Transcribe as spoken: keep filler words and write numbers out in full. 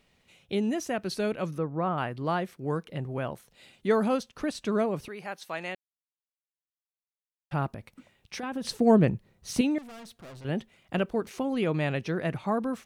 In this episode of The Ride, Life, Work, and Wealth, your host, Chris Turow of Three Hats Financial. Topic, Travis Foreman, Senior Vice President and a Portfolio Manager at Harbor